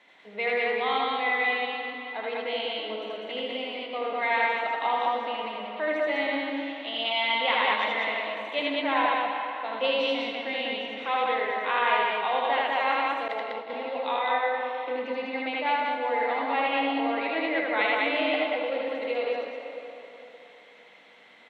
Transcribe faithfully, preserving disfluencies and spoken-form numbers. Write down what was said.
very long wearing, everything looks amazing in photographs, but also amazing in person. And yeah, I share skin prep, foundation, creams, powders, eyes, all of that stuff. So if you are going to be doing your makeup for your own wedding, or even if you're a bridesmaid, hopefully this video is